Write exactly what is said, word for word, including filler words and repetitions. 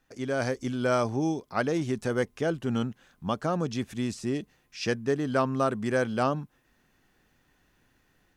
ilahe illahu aleyhi tevekkeltü'nün makamı cifrisi, şeddeli lamlar birer lam,